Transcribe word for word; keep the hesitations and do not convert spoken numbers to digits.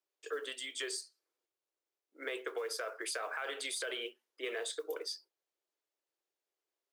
or did you just make the voice up yourself? How did you study the Ineshka voice?